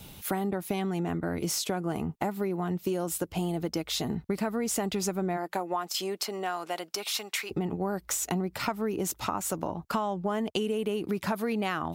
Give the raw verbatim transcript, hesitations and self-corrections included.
friend or family member is struggling. Everyone feels the pain of addiction. Recovery Centers of America wants you to know that addiction treatment works and recovery is possible. Call one eight eight eight recovery now